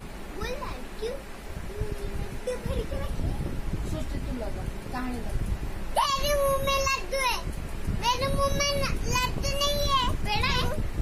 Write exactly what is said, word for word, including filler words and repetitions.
बोल ना क्यों क्यों भर के रखी? सोचते तू लगा कहानी लगा। तेरे मुंह में लड्डू है, मेरे मुंह में लड्डू नहीं है।